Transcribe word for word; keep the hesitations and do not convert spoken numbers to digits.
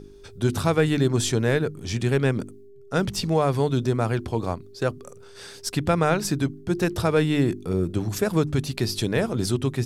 de travailler l'émotionnel, je dirais même un petit mois avant de démarrer le programme. C'est-à-dire, ce qui est pas mal, c'est de peut-être travailler, euh, de vous faire votre petit questionnaire, les auto-questionnaires,